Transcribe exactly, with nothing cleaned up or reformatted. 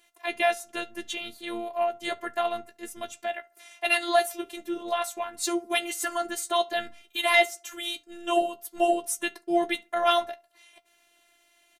I guess that the chain heal or the upper talent is much better. And then let's look into the last one. So when you summon this totem, it has three node modes that orbit around it.